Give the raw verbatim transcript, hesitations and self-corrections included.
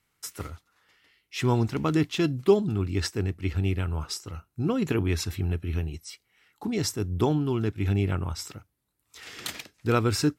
noastră. Și m-am întrebat de ce Domnul este neprihănirea noastră. Noi trebuie să fim neprihăniți. Cum este Domnul neprihănirea noastră? De la verset